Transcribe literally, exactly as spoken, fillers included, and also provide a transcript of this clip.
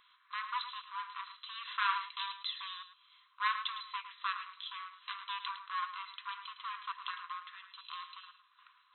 I first record as T five eight three one two six seven Q, and date of birth is twenty-third September twenty eighteen.